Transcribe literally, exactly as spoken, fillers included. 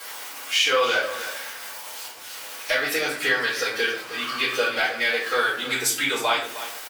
show that everything with pyramids, like you can get the magnetic, or you can get the speed of light.